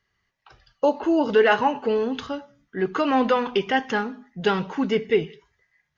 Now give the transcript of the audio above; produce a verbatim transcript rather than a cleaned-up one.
Au cours de la rencontre, le commandant est atteint d'un coup d'épée.